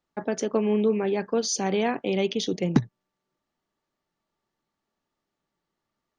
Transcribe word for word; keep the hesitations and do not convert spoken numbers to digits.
Harrapatzeko mundu mailako sarea eraiki zuten.